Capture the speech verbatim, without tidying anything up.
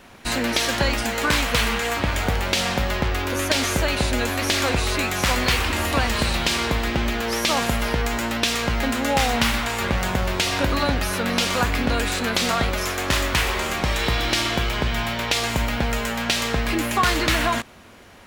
Sedated breathing, the sensation of viscose sheets on naked flesh, soft and warm, but lonesome in the blackened ocean of night. Confined in the help